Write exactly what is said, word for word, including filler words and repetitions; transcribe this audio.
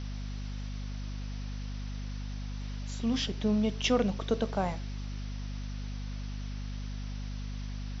слушай ты у меня черно кто такая